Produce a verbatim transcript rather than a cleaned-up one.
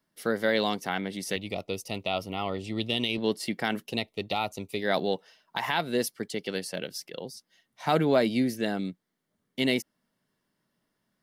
for a very long time. As you said, you got those ten thousand hours. You were then able to kind of connect the dots and figure out, well, I have this particular set of skills. How do I use them in a